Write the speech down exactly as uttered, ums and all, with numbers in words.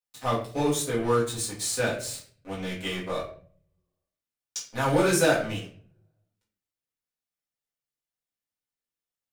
how close they were to success when they gave up. Now, what does that mean?